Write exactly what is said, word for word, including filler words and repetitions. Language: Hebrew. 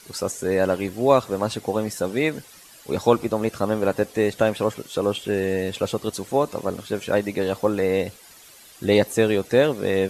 מבוסס על הריווח ומה שקורה מסביב. הוא יכול פתאום להתחמם ולתת שתיים שלוש שלשות רצופות, אבל אני חושב שאיידיגר יכול לייצר יותר,